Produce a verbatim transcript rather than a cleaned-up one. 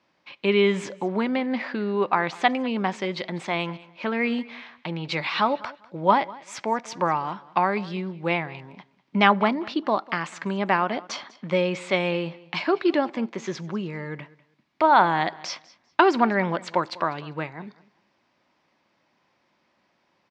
It is women who are sending me a message and saying, Hillary, I need your help. What sports bra are you wearing? Now, when people ask me about it, they say, I hope you don't think this is weird, but I was wondering what sports bra you wear.